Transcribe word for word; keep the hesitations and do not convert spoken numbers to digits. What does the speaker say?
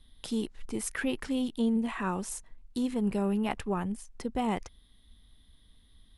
Keep discreetly in the house, even going at once to bed.